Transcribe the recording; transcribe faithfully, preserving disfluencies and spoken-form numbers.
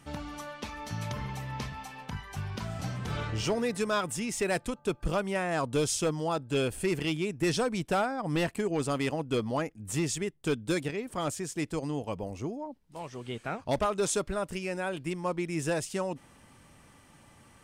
Journée du mardi, c'est la toute première de ce mois de février. Déjà huit heures, mercure aux environs de moins dix-huit degrés. Francis Letourneau, rebonjour. Bonjour Gaétan. On parle de ce plan triennal d'immobilisation